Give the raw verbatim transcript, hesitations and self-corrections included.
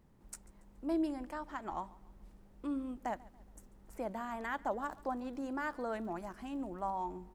ไม่มีเงิน เก้าพัน หรออืมแต่เสียดายนะแต่ว่าตัวนี้ดีมากเลยหมออยากให้หนูลอง